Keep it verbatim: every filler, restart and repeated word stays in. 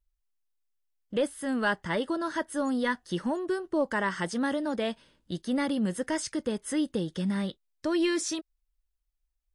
レッスンはタイ語の発音や基本文法から始まるので、いきなり難しくてついていけないという心